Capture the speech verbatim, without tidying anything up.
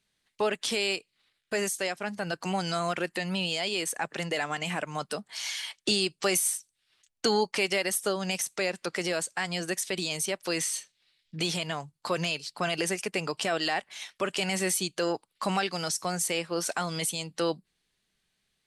porque pues estoy afrontando como un nuevo reto en mi vida y es aprender a manejar moto. Y pues tú que ya eres todo un experto, que llevas años de experiencia, pues dije no, con él, con él es el que tengo que hablar porque necesito como algunos consejos, aún me siento